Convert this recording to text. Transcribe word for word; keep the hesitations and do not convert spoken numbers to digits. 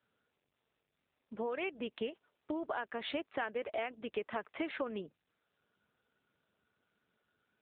ভোরের দিকে পূব আকাশে চাঁদের একদিকে থাকছে শনি।